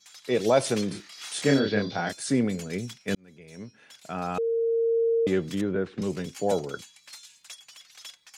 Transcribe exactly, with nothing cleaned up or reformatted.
it lessened Skinner's impact, seemingly, in the game. Uh, you view this moving forward?